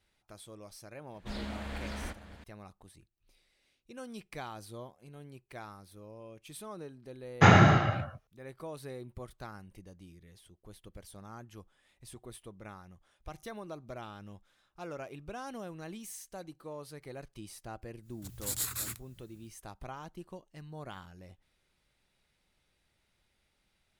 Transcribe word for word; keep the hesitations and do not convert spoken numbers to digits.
solo a Sanremo, ma proprio un'orchestra, mettiamola così. In ogni caso, in ogni caso ci sono del, delle, delle cose importanti da dire su questo personaggio e su questo brano. Partiamo dal brano. Allora, il brano è una lista di cose che l'artista ha perduto da un punto di vista pratico e morale.